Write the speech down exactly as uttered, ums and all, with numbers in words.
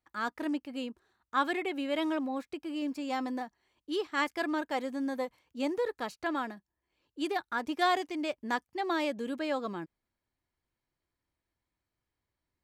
ആക്രമിക്കുകയും അവരുടെ വിവരങ്ങൾ മോഷ്ടിക്കുകയും ചെയ്യാമെന്ന് ഈ ഹാക്കർമാർ കരുതുന്നത് എന്തൊരു കഷ്ടമാണ്! ഇത് അധികാരത്തിൻറെ നഗ്നമായ ദുരുപയോഗമാണ്.